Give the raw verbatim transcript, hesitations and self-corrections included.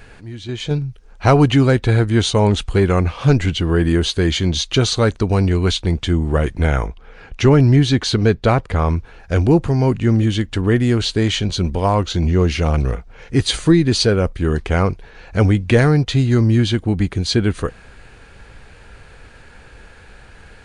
Musician, how would you like to have your songs played on hundreds of radio stations just like the one you're listening to right now? Join music submit dot com and we'll promote your music to radio stations and blogs in your genre. It's free to set up your account, and we guarantee your music will be considered for